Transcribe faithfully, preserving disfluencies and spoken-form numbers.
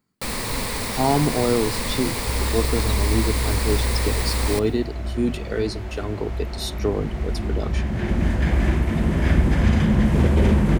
Palm oil is cheap, the workers on illegal plantations get exploited, and huge areas of jungle get destroyed for its production.